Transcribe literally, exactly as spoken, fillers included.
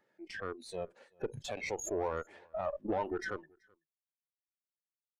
in terms of the potential for uh, longer term